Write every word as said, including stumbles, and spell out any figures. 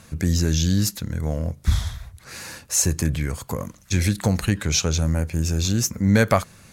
paysagiste, mais bon, pff, c'était dur, quoi. J'ai vite compris que je serais jamais paysagiste, mais par